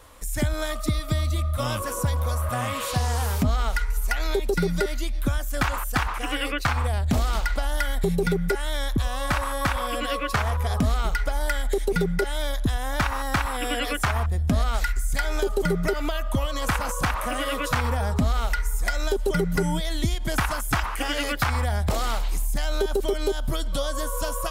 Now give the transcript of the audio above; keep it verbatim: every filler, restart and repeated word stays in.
Se ela tiver de costas, é só encostar e enxergar. Se ela tiver de costas, eu vou sacar e tirar. Pá, e pá, na tcheca. Pá, e pá, nessa bebê. Se ela for pra Marconi, é só sacar e tirar. Se ela for pro Elipe, é só sacar e tirar. E se ela for lá pro doze, é só sacar.